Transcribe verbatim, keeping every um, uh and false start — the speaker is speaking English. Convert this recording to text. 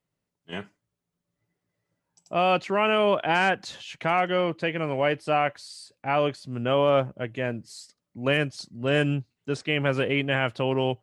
Yeah. Uh, Toronto at Chicago, taking on the White Sox. Alex Manoah against Lance Lynn. This game has an eight and a half total.